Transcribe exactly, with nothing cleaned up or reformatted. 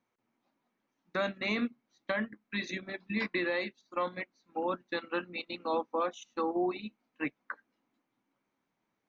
The name "stunt" presumably derives from its more general meaning of a showy trick.